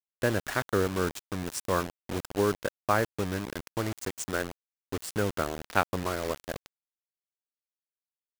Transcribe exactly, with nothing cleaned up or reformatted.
Then a packer emerged from the storm with word that five women and twenty-six men were snowbound half a mile ahead.